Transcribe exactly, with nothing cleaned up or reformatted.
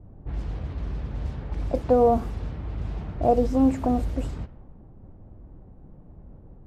эту резиночку не спустить.